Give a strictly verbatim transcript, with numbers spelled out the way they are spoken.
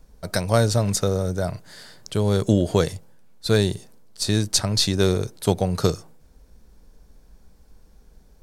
赶快上车，这样就会误会。所以其实长期的做功课。